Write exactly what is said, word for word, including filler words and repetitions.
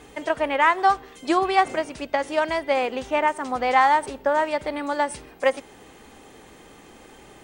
Centro generando lluvias, precipitaciones de ligeras a moderadas y todavía tenemos las precipitaciones